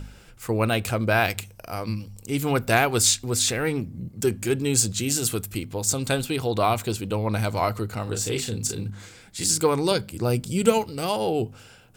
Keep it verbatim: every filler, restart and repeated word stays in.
for when I come back. Um, even with that, with, with sharing the good news of Jesus with people, sometimes we hold off because we don't want to have awkward conversations. And Jesus going, look, like, you don't know